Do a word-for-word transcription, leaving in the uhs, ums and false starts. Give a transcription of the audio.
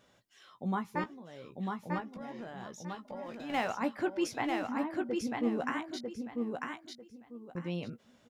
or my family, or my, family, or my brothers, or my brothers, or, you know, I could be spending, you know, I could be spending who act, the people who act with me